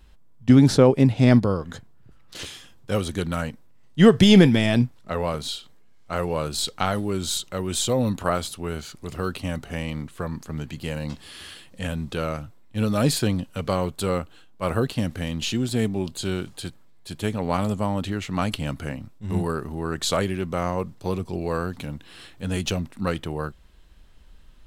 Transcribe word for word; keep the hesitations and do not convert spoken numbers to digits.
doing so in Hamburg. That was a good night. You were beaming, man. I was. I was. I was I was so impressed with, with her campaign from, from the beginning. And uh, you know, the nice thing about uh, about her campaign, she was able to, to, to take a lot of the volunteers from my campaign mm-hmm. who were who were excited about political work, and, and they jumped right to work.